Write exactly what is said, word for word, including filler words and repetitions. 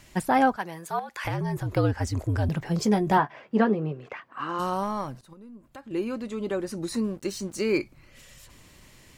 쌓여가면서 다양한 성격을 가진 공간으로 변신한다. 이런 의미입니다. 아, 저는 딱 레이어드 존이라 그래서 무슨 뜻인지